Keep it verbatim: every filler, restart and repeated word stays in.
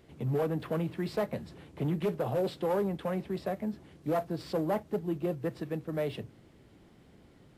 in more than twenty-three seconds. Can you give the whole story in twenty-three seconds? You have to selectively give bits of information.